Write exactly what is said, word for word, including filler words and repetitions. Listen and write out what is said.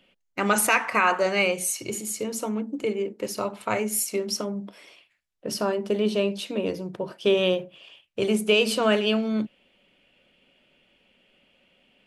É uma sacada, né? Esse- Esses filmes são muito inteligentes. O pessoal que faz filmes são pessoal inteligente mesmo, porque eles deixam ali um,